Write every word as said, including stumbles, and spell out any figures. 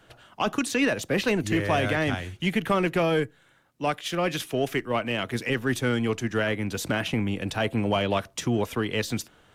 I could see that, especially in a two-player yeah, game. Okay. You could kind of go, like, should I just forfeit right now? Because every turn your two dragons are smashing me and taking away like two or three essence.